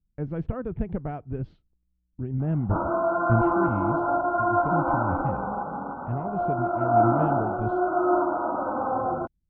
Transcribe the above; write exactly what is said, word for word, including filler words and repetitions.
as I started to think about this remember and freeze, it was going through my head. And all of a sudden, I remembered this